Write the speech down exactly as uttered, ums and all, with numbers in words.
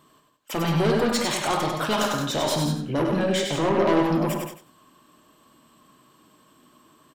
Van mijn heelkoorts krijg ik altijd klachten, zoals een loopneus, rode ogen of